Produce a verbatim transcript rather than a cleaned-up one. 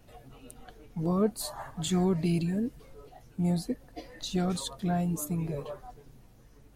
Words: Joe Darion. Music: George Kleinsinger.